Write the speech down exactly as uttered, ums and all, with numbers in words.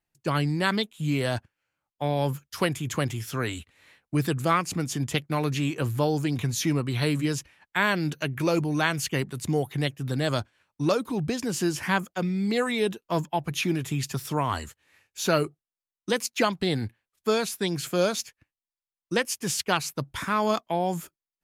dynamic year of twenty twenty-three, with advancements in technology, evolving consumer behaviors, and a global landscape that's more connected than ever. Local businesses have a myriad of opportunities to thrive. So let's jump in. First things first, let's discuss the power of